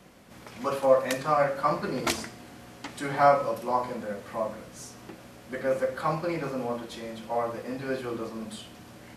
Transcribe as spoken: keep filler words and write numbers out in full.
but for entire companies to have a block in their progress, because the company doesn't want to change or the individual doesn't